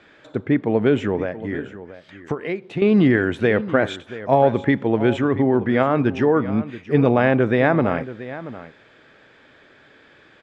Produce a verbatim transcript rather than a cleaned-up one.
the people of Israel that year. For eighteen years they oppressed all the people of Israel who were beyond the Jordan in the land of the Ammonite.